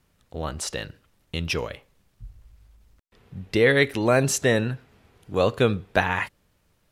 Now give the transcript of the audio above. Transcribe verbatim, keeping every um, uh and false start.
Lunston. Enjoy. Derek Lunston, welcome back.